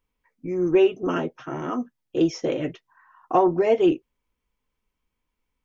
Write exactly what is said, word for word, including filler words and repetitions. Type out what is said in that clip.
"You read my palm?" he said. "Already